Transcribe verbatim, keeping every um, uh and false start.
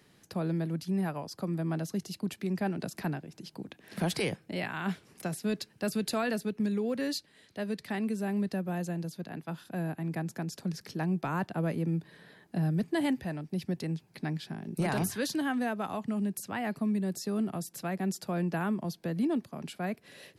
tolle Melodien herauskommen, wenn man das richtig gut spielen kann, und das kann er richtig gut. Verstehe. Ja, das wird, das wird toll, das wird melodisch, da wird kein Gesang mit dabei sein, das wird einfach äh, ein ganz, ganz tolles Klangbad, aber eben äh, mit einer Handpan und nicht mit den Klangschalen. Ja. Und dazwischen haben wir aber auch noch eine Zweierkombination aus zwei ganz tollen Damen aus Berlin und Braunschweig,